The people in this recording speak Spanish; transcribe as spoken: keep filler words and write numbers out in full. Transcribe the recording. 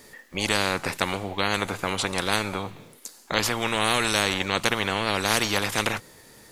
mira, te estamos juzgando, te estamos señalando. A veces uno habla y no ha terminado de hablar y ya le están respondiendo